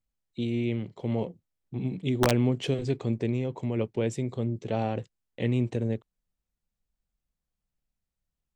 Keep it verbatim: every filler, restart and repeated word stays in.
y como mm, igual mucho de ese contenido como lo puedes encontrar en internet.